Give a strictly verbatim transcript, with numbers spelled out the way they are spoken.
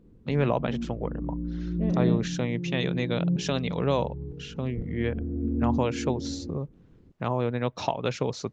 因为老板是中国人嘛，他有生鱼片，有那个生牛肉、生鱼，然后寿司，然后有那种烤的寿司，